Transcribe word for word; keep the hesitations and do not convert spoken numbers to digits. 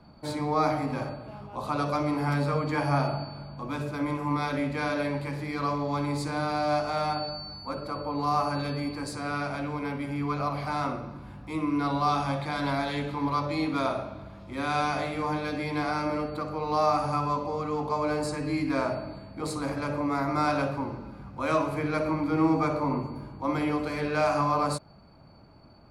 واحدة وخلق منها زوجها وبث منهما رجالا كثيرا ونساء واتقوا الله الذي تساءلون به والأرحام إن الله كان عليكم رقيبا. يا أيها الذين آمنوا اتقوا الله وقولوا قولا سديدا يصلح لكم أعمالكم ويغفر لكم ذنوبكم ومن يطع الله ورسوله